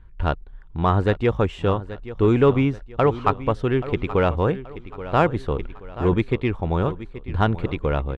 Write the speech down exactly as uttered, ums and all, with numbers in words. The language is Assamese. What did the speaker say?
অৰ্থাৎ মাহজাতীয় শস্য, তৈলবীজ আৰু শাক-পাচলিৰ খেতি কৰা হয়। তাৰ পিছত ৰবি খেতিৰ সময়ত ধান খেতি কৰা হয়।